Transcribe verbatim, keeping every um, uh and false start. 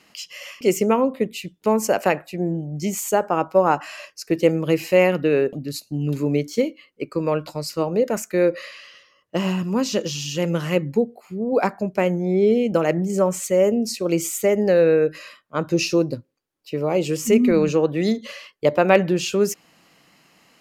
Et c'est marrant que tu penses, enfin que tu me dises ça par rapport à ce que tu aimerais faire de, de ce nouveau métier et comment le transformer, parce que euh, moi je- j'aimerais beaucoup accompagner dans la mise en scène sur les scènes euh, un peu chaudes, tu vois. Et je sais Mmh. qu'aujourd'hui il y a pas mal de choses